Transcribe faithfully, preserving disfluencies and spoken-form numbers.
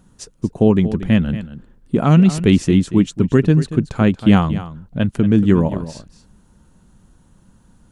According to Pennant, the only species which the Britons could take young and familiarise.